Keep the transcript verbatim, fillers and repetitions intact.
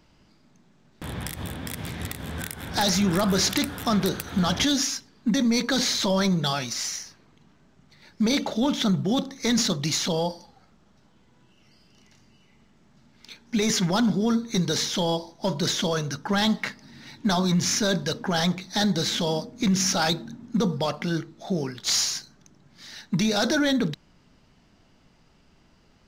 As you rub a stick on the notches, they make a sawing noise. Make holes on both ends of the saw. Place one hole in the saw of the saw in the crank. Now insert the crank and the saw inside the bottle holes. The other end of